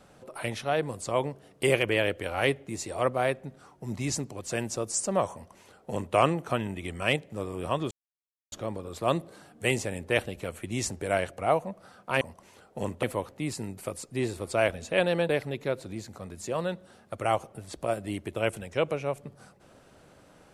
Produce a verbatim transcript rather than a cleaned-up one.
einschreiben und sagen, er wäre bereit, diese Arbeiten um diesen Prozentsatz zu machen. Und dann können die Gemeinden oder die Handelskammer oder das Land, wenn sie einen Techniker für diesen Bereich brauchen, und einfach diesen, dieses Verzeichnis hernehmen, Techniker zu diesen Konditionen, er braucht die betreffenden Körperschaften.